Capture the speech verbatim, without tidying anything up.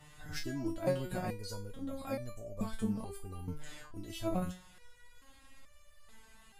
Stimmen und Eindrücke eingesammelt und auch eigene Beobachtungen aufgenommen. Und ich habe